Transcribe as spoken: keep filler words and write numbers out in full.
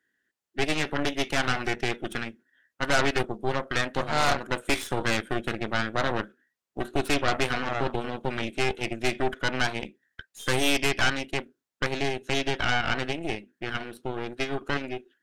देखेंगे पंडित जी क्या नाम देते हैं, कुछ नहीं। मतलब अभी देखो पूरा प्लान तो हाँ मतलब फिक्स हो गया है फ्यूचर के बारे में, बराबर। उसको सिर्फ अभी हम लोग को दोनों को मिलके एग्जीक्यूट करना है। सही डेट आने के पहले सही डेट आने देंगे, फिर हम उसको एग्जीक्यूट करेंगे।